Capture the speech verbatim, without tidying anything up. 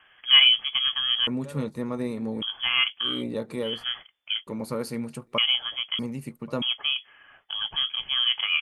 mucho en el tema de movilidad, ya que a veces, como sabes, hay muchos parques que también dificultan